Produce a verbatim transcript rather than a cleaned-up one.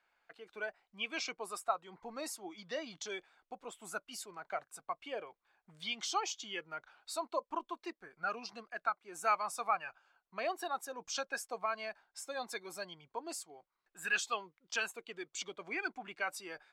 takie, które nie wyszły poza stadium pomysłu, idei czy po prostu zapisu na kartce papieru. W większości jednak są to prototypy na różnym etapie zaawansowania, mające na celu przetestowanie stojącego za nimi pomysłu. Zresztą często, kiedy przygotowujemy publikacje